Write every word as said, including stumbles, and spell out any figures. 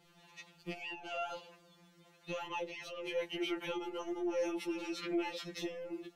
Down like these on the records are coming on the way, hopefully this can match the tune.